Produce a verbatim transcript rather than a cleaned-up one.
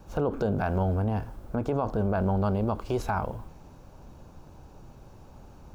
สรุปตื่นแปดโมงปะเนี่ยเมื่อกี้บอกตื่นแปดโมงตอนนี้บอกขี้เศร้า